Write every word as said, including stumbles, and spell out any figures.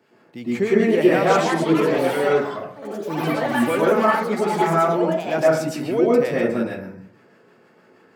Die Könige herrschen über ihre Völker, und die Vollmacht, die sie haben, lassen sich Wohltäter nennen.